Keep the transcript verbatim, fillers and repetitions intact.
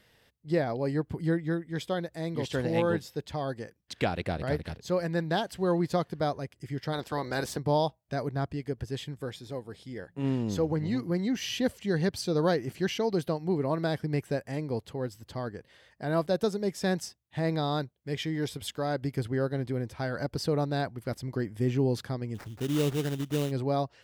Yeah, well, you're you're you're you're starting to angle starting towards to angle. the target. Got it, got it, right? got it, got it. So, and then that's where we talked about, like, if you're trying to throw a medicine ball, that would not be a good position versus over here. Mm. So when you when you shift your hips to the right, if your shoulders don't move, it automatically makes that angle towards the target. And if that doesn't make sense, hang on. Make sure you're subscribed because we are going to do an entire episode on that. We've got some great visuals coming and some videos we're going to be doing as well.